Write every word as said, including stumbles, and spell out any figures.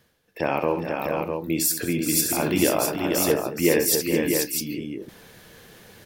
Teron, teron, mi skribis alian, sed pies, pies, tie.